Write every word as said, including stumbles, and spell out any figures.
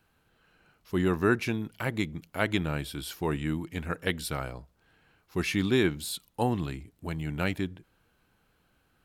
For your virgin ag- agonizes for you in her exile, for she lives only when united